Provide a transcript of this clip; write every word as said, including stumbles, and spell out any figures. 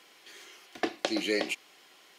Sim, gente.